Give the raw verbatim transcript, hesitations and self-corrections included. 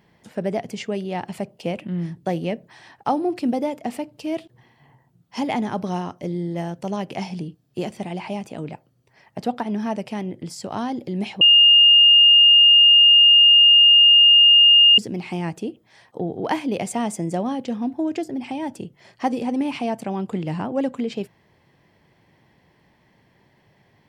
فبدأت شوية أفكر م. طيب، أو ممكن بدأت أفكر هل أنا أبغى الطلاق أهلي يأثر على حياتي أو لا. أتوقع أنه هذا كان السؤال المحور جزء من حياتي، وأهلي أساساً زواجهم هو جزء من حياتي. هذه هذه ما هي حياة روان كلها ولا كل شيء.